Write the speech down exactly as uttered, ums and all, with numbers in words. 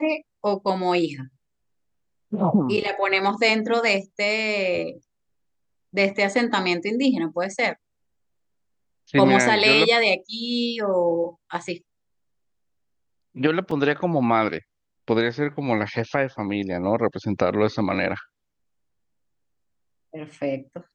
madre o como hija. Y Ujú. la ponemos dentro de este, de este asentamiento indígena, puede ser. Sí, ¿Cómo mira, yo sale lo, ella de aquí o así? yo le pondría como madre. Podría ser como la jefa de familia, ¿no? Representarlo de esa manera. Perfecto.